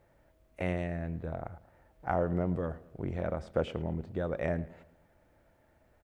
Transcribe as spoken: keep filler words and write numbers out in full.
And uh, I remember we had a special moment together. And